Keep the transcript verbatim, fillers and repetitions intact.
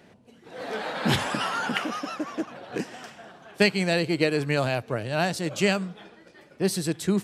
thinking that he could get his meal half price. And I said, Jim, this is a two